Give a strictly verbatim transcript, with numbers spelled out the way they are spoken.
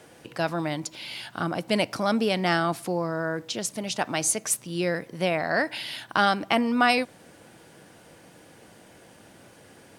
government. Um, I've been at Columbia now for just finished up my sixth year there. Um, and my